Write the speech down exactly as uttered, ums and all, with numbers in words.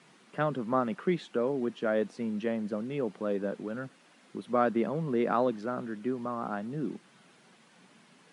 Count of Monte Cristo, which I had seen James O'Neill play that winter, was by the only Alexandre Dumas I knew.